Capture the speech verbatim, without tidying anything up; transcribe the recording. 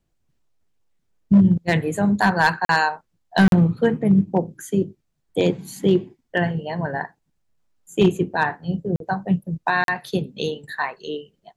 อืมเดี๋ยวนี้ส้มตำราคาเออขึ้นเป็นหกสิบเจ็ดสิบอะไรอย่างเงี้ยหมดละสี่สิบบาทนี่คือต้องเป็นคุณป้าเข็นเองขายเองเนี่ย